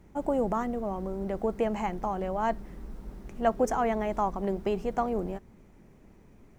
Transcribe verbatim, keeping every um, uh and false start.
ว่ากูอยู่บ้านดีกว่ามึงเดี๋ยวกูเตรียมแผนต่อเลยว่าแล้วกูจะเอายังไงต่อกับหนึ่งปีที่ต้องอยู่เนี่ย